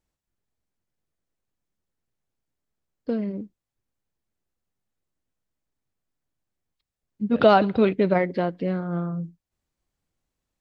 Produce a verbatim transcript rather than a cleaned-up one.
तो दुकान खोल के बैठ जाते हैं, हाँ।